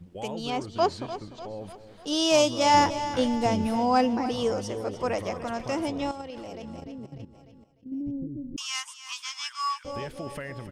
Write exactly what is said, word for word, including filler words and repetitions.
tenía esposo y ella engañó al marido, se fue por allá con otro señor y le